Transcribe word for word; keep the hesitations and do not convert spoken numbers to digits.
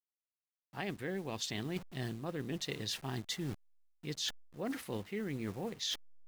I am very well, Stanley, and Mother Minta is fine too. It's wonderful hearing your voice.